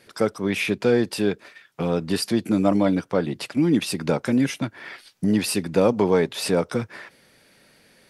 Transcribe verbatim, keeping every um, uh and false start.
Как вы считаете, э, действительно нормальных политик? Ну, не всегда, конечно, не всегда, бывает всяко.